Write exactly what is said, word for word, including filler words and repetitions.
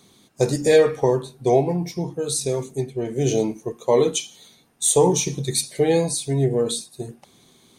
At the airport, Dolman threw herself into revision for college so she could experience university.